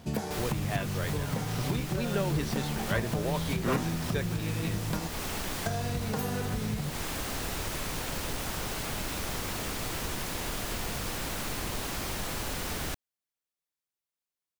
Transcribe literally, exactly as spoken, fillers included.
what he has right now. We we know his history, right? In Milwaukee, he was his second year.